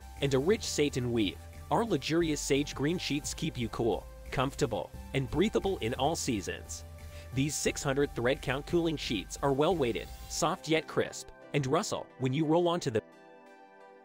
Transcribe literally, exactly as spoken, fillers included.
and a rich satin weave. Our luxurious sage green sheets keep you cool, comfortable, and breathable in all seasons. These six hundred thread count cooling sheets are well weighted, soft yet crisp, and rustle when you roll onto them.